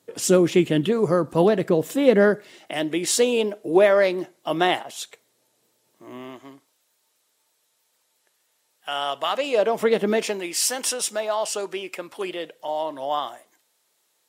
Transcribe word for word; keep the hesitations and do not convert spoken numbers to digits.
so she can do her political theater and be seen wearing a mask. Mm-hmm. Uh, Bobby, uh, don't forget to mention the census may also be completed online.